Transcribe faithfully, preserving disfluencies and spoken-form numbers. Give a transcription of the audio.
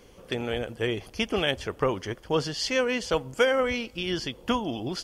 The Key to Nature project was a series of very easy tools